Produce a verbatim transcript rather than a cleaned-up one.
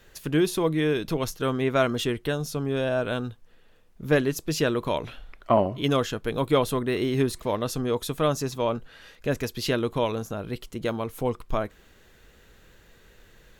För du såg ju Thåström i Värmekyrkan som ju är en väldigt speciell lokal ja. i Norrköping. Och jag såg det i Huskvarna som ju också får anses vara en ganska speciell lokal, en sån här riktig gammal folkpark.